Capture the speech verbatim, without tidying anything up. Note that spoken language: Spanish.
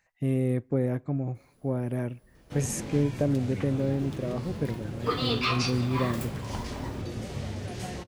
eh, pueda como cuadrar. Pues es que también dependo de mi trabajo, pero bueno, ahí, ahí- ahí voy mirando.